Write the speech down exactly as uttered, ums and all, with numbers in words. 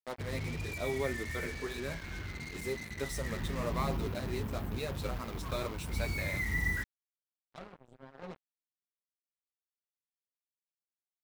بعد ما هي كانت الاول بتبرر كل ده، ازاي تخسر ماتشين ورا بعض والاهلي يطلع فيها؟ بصراحه انا مستغرب مش مصدق يعني.